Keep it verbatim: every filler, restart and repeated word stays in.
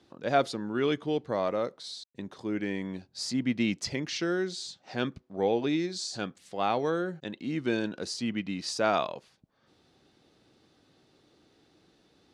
They have some really cool products, including C B D tinctures, hemp rollies, hemp flower, and even a C B D salve.